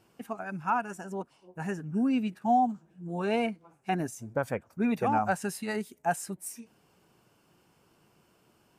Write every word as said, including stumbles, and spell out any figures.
V M H, das ist also, das heißt Louis Vuitton Moet Hennessy. Perfekt. Louis Vuitton genau. assoziiere ich, assozi